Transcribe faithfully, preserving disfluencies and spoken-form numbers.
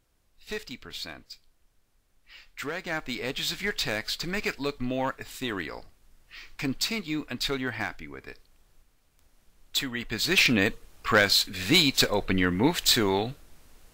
fifty percent. Drag out the edges of your text to make it look more ethereal. Continue until you're happy with it. To reposition it, press V to open your Move tool,